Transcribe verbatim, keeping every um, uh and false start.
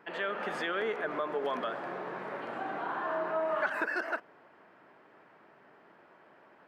Banjo-Kazooie and Mumblewumba.